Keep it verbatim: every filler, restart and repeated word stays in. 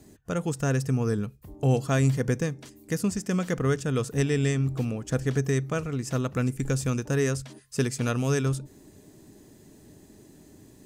para ajustar este modelo. O Hugging G P T, que es un sistema que aprovecha los L L M como ChatGPT para realizar la planificación de tareas, seleccionar modelos